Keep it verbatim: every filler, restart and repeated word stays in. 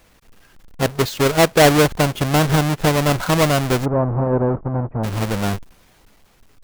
و به سرعت دریافتم که من هم میتوانم همان اندازه به آنها ارائه کنم که آنها به من.